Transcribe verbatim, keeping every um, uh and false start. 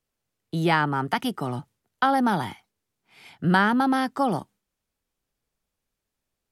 Já mám taky kolo, ale malé. Máma má kolo.